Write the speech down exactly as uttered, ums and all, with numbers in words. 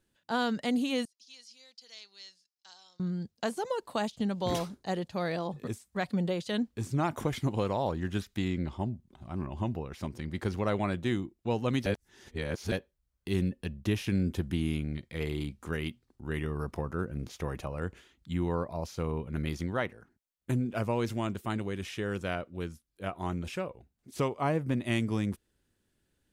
Um, and he is he is here today with um, a somewhat questionable editorial it's, recommendation. It's not questionable at all. You're just being hum I don't know humble or something. Because what I want to do, well, let me. Yeah, it's that in addition to being a great radio reporter and storyteller, you are also an amazing writer. And I've always wanted to find a way to share that with uh, on the show. So I have been angling